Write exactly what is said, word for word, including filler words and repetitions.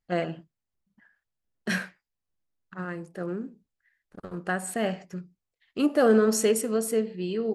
É. Ah, então, então tá certo. Então, eu não sei se você viu